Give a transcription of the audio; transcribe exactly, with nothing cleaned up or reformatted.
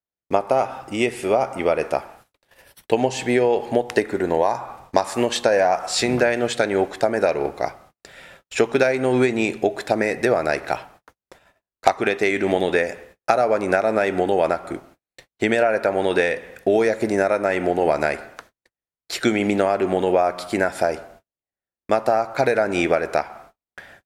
またイエスは言われた。灯火を持ってくるのはマスの下や寝台の下に置くためだろうか。食台の上に置くためではないか。隠れているものであらわにならないものはなく、秘められたもので公にならないものはない。聞く耳のあるものは聞きなさい。また彼らに言われた。